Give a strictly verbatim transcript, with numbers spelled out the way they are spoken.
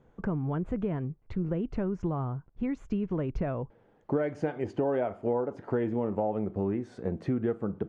Welcome once again to Lehto's Law. Here's Steve Lehto. Greg sent me a story out of Florida. It's a crazy one involving the police and two different